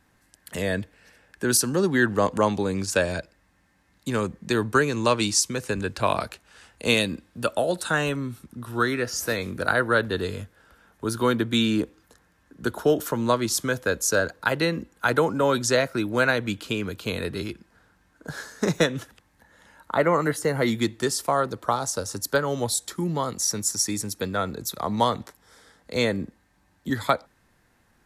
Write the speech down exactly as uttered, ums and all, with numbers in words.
And there was some really weird rumblings that, you know, they were bringing Lovie Smith in to talk. And the all-time greatest thing that I read today was going to be the quote from Lovie Smith that said, I didn't, I don't know exactly when I became a candidate. And I don't understand how you get this far in the process. It's been almost two months since the season's been done. It's a month. And you're